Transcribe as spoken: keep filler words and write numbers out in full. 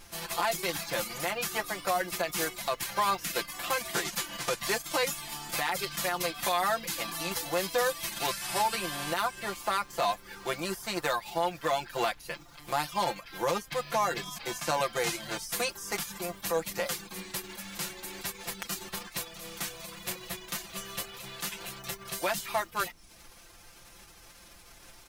I've been to many different garden centers across the country, but this place, Baggett Family Farm in East Windsor, will totally knock your socks off when you see their homegrown collection. My home, Rosebrook Gardens, is celebrating her sweet sixteenth birthday. West Hartford